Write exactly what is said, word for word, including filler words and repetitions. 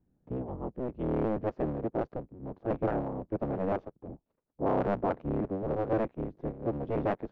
कि वहाँ पे कि जैसे मेरे पास तो मोटरसाइकिल है, वहाँ पे तो मैं ले जा सकता हूँ, और बाकी रोड वगैरह की तो मुझे ही जाके